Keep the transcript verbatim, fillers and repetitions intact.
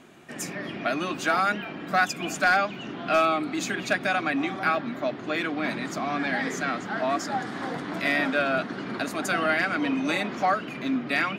By Lil Jon, classical style. Um, be sure to check that out, my new album called Play to Win. It's on there and it sounds awesome. And uh, I just want to tell you where I am. I'm in Lynn Park in downtown.